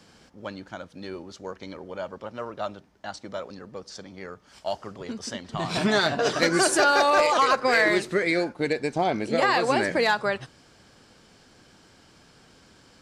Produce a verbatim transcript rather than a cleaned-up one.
when you kind of knew it was working or whatever, but I've never gotten to ask you about it when you're both sitting here awkwardly at the same time. No, it was so awkward. It, it was pretty awkward at the time as well, yeah, wasn't it? Yeah, it was pretty awkward.